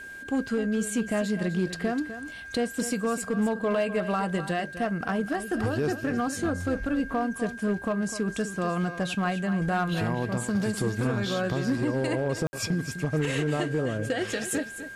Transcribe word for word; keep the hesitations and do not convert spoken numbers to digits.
Put u emisiji Kaži Dragička. Često si gost kod mog kolege Vlade Džeta, a i dvesta dvojka je prenosila tvoj prvi koncert u kome si učestvovao na Tašmajdanu davne osamdeset prve godine. Pazi, ovo sad si mi stvarno iznenadila. Sećaš se?